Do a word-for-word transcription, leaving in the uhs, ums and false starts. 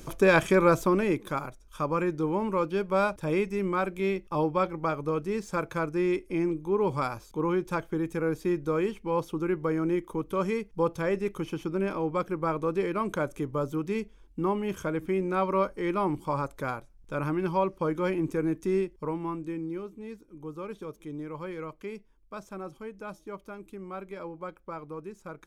هفته اخیر رسانه کرد. خبر دوم راجع به تایید مرگ ابوبکر بغدادی سرکرده این گروه است. گروه تکفیری تروریستی داعش با صدور بیانیه کوتاهی با تایید کشته شدن ابوبکر بغدادی اعلام کرد که به زودی نام خلیفه نو را اعلام خواهد کرد. در همین حال پایگاه اینترنتی روماندی نیوز نیز گزارش داد که نیروهای عراقی با سندهای دست یافتند که مرگ ابوبکر بغدادی سرکرده